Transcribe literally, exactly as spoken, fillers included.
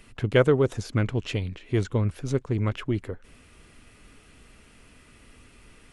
Together with his mental change, he has grown physically much weaker.